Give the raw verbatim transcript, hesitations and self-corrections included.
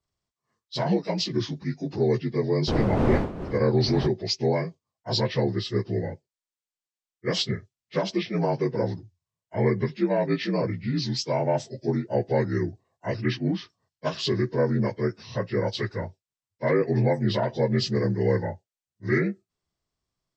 Sáhl kam si do šuplíku pro letitelvojenské mapy, které rozložil po stole, a začal vysvětlovat. Jasně, částečně máte pravdu, ale drtivá většina lidí zůstává v okolí Alpagiru a když už, tak se vypraví na trek k chatě Raceka. Ta je od hlavní základny směrem doleva. Vy?